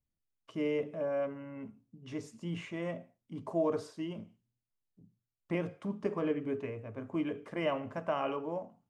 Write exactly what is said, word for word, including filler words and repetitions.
che ehm, gestisce i corsi per tutte quelle biblioteche, per cui crea un catalogo